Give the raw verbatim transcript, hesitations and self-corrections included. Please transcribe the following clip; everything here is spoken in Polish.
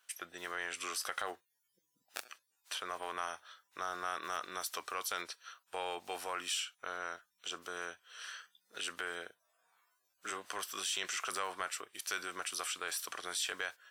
wtedy nie będziesz dużo skakał, trenował na, na, na, na, na sto procent, bo, bo wolisz, żeby, żeby, żeby po prostu to ci nie przeszkadzało w meczu i wtedy w meczu zawsze dajesz sto procent z siebie